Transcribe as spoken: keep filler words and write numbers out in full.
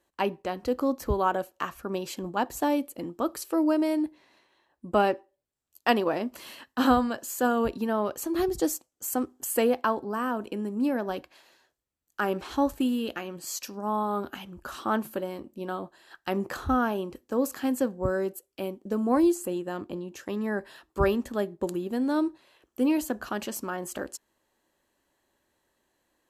identical to a lot of affirmation websites and books for women. But anyway, um, so, you know, sometimes just some say it out loud in the mirror, like, I'm healthy, I am strong, I'm confident, you know, I'm kind, those kinds of words. And the more you say them and you train your brain to like believe in them, then your subconscious mind starts